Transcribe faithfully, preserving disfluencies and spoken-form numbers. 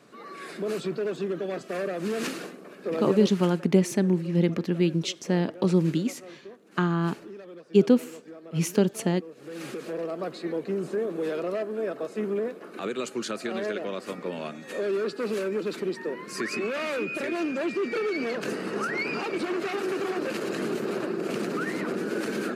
Jako ověřovala, kde se mluví v Harry Potterově jedničce o zombies a je to v historce. A ver las pulsaciones del corazón cómo van. Oye, esto es lo de Dios es Cristo. Sí, sí. Wow, tremendo, esto es tremendo. Absolutamente tremendo.